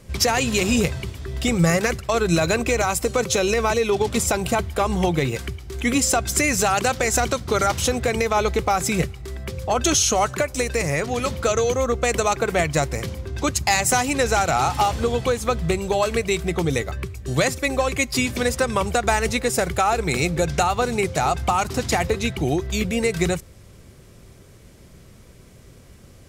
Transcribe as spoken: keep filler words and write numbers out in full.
सच्चाई यही है कि मेहनत और लगन के रास्ते पर चलने वाले लोगों की संख्या कम हो गई है, क्योंकि सबसे ज्यादा पैसा तो करप्शन करने वालों के पास ही है। और जो शॉर्टकट लेते हैं वो लोग करोड़ों रुपए दबाकर बैठ जाते हैं। कुछ ऐसा ही नजारा आप लोगों को इस वक्त बंगाल में देखने को मिलेगा। वेस्ट बंगाल के चीफ मिनिस्टर ममता बनर्जी के सरकार में गद्दावर नेता पार्थ चैटर्जी को ईडी ने गिरफ्तार